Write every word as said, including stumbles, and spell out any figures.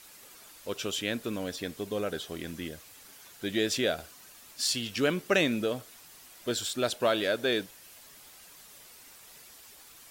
ochocientos, novecientos dólares hoy en día. Entonces yo decía, si yo emprendo, pues las probabilidades de